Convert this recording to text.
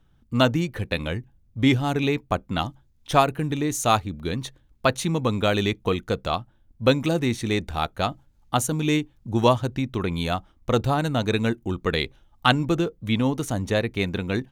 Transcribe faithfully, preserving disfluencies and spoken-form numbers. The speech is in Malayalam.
നദീഘട്ടങ്ങൾ ബീഹാറിലെ പട്ന, ഝാർഖണ്ഡിലെ സാഹിബ്ഗഞ്ച്, പശ്ചിമ ബംഗാളിലെ കൊൽക്കത്ത, ബംഗ്ലാദേശിലെ ധാക്ക, അസമിലെ ഗുവാഹത്തി തുടങ്ങിയ പ്രധാന നഗരങ്ങൾ ഉൾപ്പെടെ അമ്പത് വിനോദസഞ്ചാര കേന്ദ്രങ്ങൾ